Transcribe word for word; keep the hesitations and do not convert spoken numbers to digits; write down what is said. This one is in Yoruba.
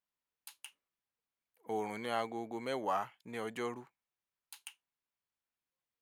Oòrùn ní agogo mẹ́wàá ní ọjọ́rú.